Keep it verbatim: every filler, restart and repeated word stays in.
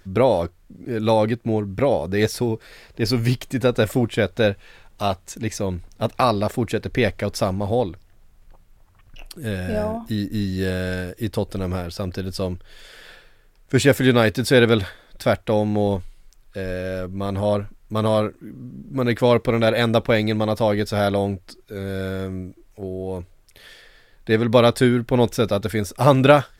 bra. Laget mår bra. Det är så, det är så viktigt att det fortsätter att, liksom, att alla fortsätter peka åt samma håll eh, ja. i, i, eh, i Tottenham här, samtidigt som för Sheffield United så är det väl tvärtom, och eh, man har man har man är kvar på den där enda poängen man har tagit så här långt, eh, och det är väl bara tur på något sätt att det finns andra